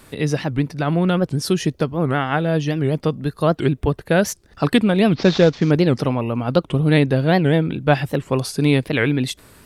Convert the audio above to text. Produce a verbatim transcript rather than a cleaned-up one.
إذا حابين تدعمونا ما تنسوش تتابعونا على جميع تطبيقات البودكاست. حلقتنا اليوم تسجلت في مدينة رام الله مع دكتور هنيدة غانم الباحثة الفلسطينية في العلم الاجتماعي.